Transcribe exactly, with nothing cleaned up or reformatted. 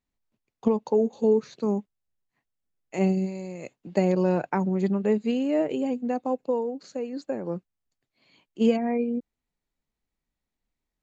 colocou o rosto é, dela aonde não devia e ainda apalpou os seios dela. E aí,